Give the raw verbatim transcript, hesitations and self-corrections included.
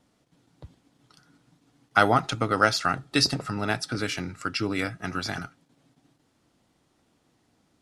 I want to book a restaurant distant from Lynette's position for Julia and Rosanna.